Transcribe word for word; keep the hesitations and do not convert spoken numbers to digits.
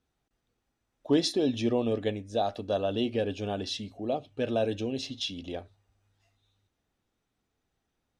Questo è il girone organizzato dalla Lega Regionale Sicula per la regione Sicilia.